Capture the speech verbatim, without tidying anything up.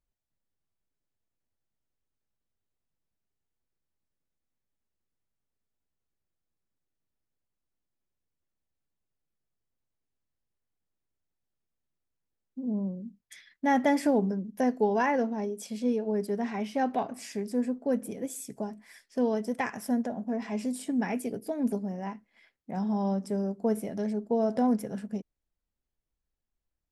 嗯，那但是我们在国外的话，也其实也我觉得还是要保持就是过节的习惯，所以我就打算等会儿还是去买几个粽子回来，然后就过节的时候，过端午节的时候可以。